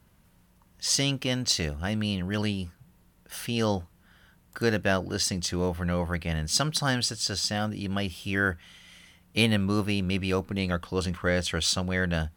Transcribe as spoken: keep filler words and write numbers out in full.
sink into. I mean, really feel good about listening to over and over again. And sometimes it's a sound that you might hear in a movie, maybe opening or closing credits or somewhere in a